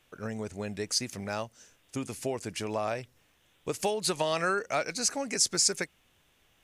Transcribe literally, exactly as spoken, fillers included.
partnering with Winn-Dixie from now through the fourth of July with Folds of Honor. Uh, just go and get specific